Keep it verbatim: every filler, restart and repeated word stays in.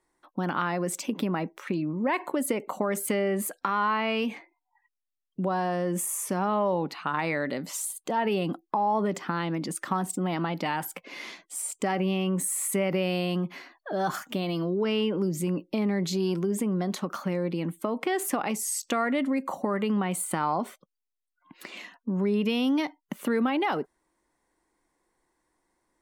When I was taking my prerequisite courses, I was so tired of studying all the time and just constantly at my desk, studying, sitting, ugh, gaining weight, losing energy, losing mental clarity and focus. So I started recording myself reading through my notes.